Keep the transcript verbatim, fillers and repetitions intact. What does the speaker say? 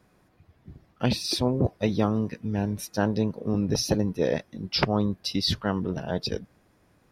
I saw a young man standing on the cylinder and trying to scramble out.